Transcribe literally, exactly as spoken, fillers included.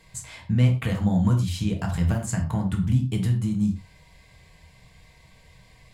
mais clairement modifié après vingt-cinq ans d'oubli et de déni.